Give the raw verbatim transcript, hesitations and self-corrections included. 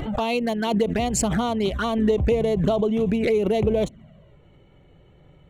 Pay na nadepensahan ni Andy Perez W B A regular